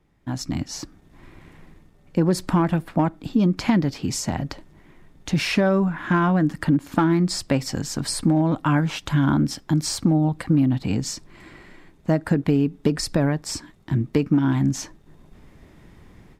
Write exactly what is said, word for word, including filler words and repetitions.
Asnes. It was part of what he intended, he said, to show how in the confined spaces of small Irish towns and small communities there could be big spirits and big minds.